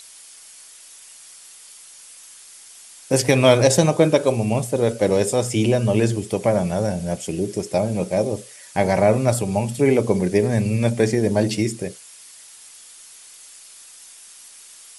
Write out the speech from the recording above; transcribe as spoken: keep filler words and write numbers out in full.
Es que no, eso no cuenta como Monster, pero eso a Sila no les gustó para nada, en absoluto, estaban enojados. Agarraron a su monstruo y lo convirtieron en una especie de mal chiste.